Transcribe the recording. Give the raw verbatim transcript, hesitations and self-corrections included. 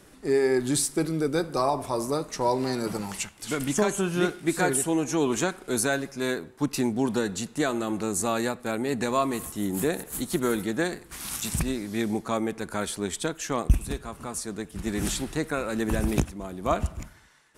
e, risklerinde de daha fazla çoğalmaya neden olacaktır. Birkaç, bir, birkaç sonucu olacak. Özellikle Putin burada ciddi anlamda zayiat vermeye devam ettiğinde iki bölgede ciddi bir mukavemetle karşılaşacak. Şu an Kuzey Kafkasya'daki direnişin tekrar alevlenme ihtimali var.